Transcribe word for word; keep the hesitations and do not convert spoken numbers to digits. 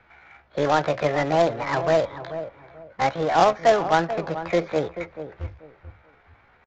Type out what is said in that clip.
He wanted to remain awake, but he also wanted to sleep.